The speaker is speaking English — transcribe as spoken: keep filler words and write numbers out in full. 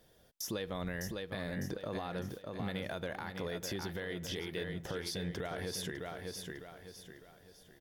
slave owner, slave owner and slave a lot of a lot many of, other accolades. Many other he was a very accolades. jaded person very throughout, jaded history. throughout history. Throughout history.